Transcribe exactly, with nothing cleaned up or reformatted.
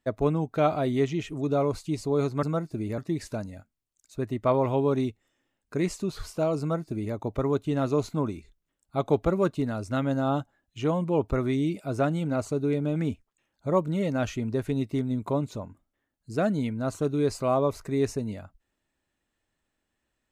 a ponúka aj Ježiš v udalosti svojho zmrtvých a mŕtvych stania. Svätý Pavol hovorí, Kristus vstal z mŕtvych ako prvotina zosnulých. Ako prvotina znamená, že on bol prvý a za ním nasledujeme my. Hrob nie je naším definitívnym koncom. Za ním nasleduje sláva vzkriesenia.